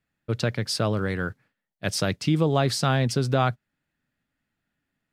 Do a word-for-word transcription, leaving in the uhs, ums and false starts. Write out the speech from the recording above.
Biotech Accelerator at Cytiva Life Sciences dot com.